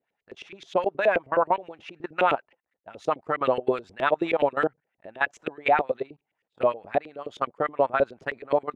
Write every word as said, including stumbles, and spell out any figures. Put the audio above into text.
that she sold them her home when she did not. Now, some criminal was now the owner, and that's the reality. So how do you know some criminal hasn't taken over